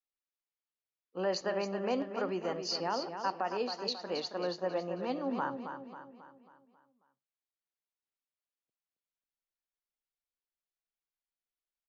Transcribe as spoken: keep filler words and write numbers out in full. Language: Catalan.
L'esdeveniment providencial apareix després de l'esdeveniment humà.